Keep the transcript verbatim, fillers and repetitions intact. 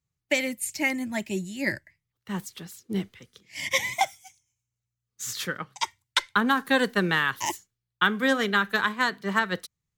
that it's ten in like a year. That's just nitpicky. It's true. I'm not good at the math. I'm really not good. I had to have a